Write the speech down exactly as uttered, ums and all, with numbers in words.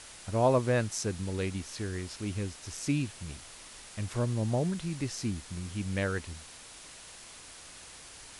At all events, said Milady seriously, he has deceived me, and from the moment he deceived me, he merited